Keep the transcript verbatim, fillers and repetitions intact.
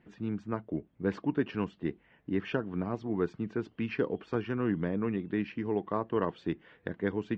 ním znaku. Ve skutečnosti je však v názvu vesnice spíše obsaženo jméno někdejšího lokátora vsi, jakéhosi